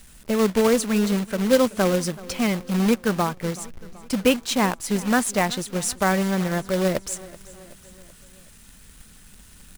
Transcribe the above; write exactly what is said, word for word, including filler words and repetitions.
They were boys ranging from little fellows of ten in knickerbockers to big chaps whose mustaches were sprouting on their upper lips.